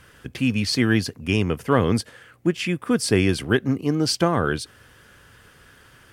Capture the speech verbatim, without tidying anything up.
The T V series Game of Thrones, which you could say is written in the stars.